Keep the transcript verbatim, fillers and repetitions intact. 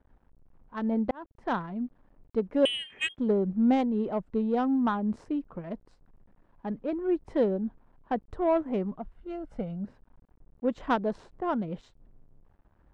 And in that time, the girl learned many of the young man's secrets, and in return had told him a few things which had astonished